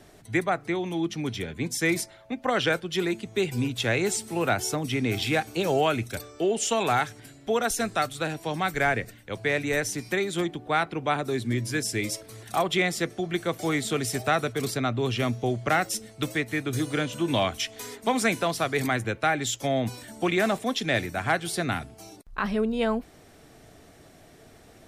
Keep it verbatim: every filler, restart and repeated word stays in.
debateu no último dia vinte e seis um projeto de lei que permite a exploração de energia eólica ou solar por assentados da reforma agrária. É o P L S trezentos e oitenta e quatro barra dois mil e dezesseis. A audiência pública foi solicitada pelo senador Jean Paul Prats, do P T do Rio Grande do Norte. Vamos então saber mais detalhes com Poliana Fontinelli, da Rádio Senado. A reunião